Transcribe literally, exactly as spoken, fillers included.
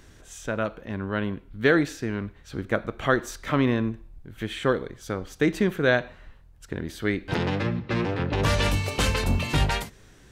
set up and running very soon. So we've got the parts coming in just shortly. So stay tuned for that. It's gonna be sweet.